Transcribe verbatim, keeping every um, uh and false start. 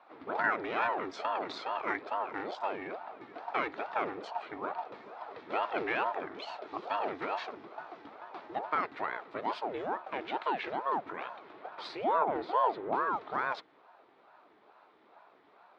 The background for this new educational program, Seattle says world-class